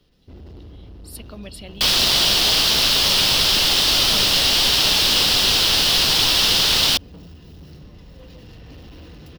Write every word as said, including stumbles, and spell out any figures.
Se comercializa.